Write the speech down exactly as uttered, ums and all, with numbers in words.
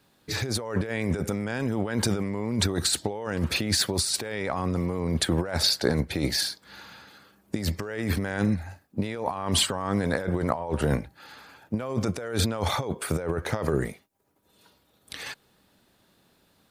has ordained that the men who went to the moon to explore in peace will stay on the moon to rest in peace. These brave men, Neil Armstrong and Edwin Aldrin, know that there is no hope for their recovery.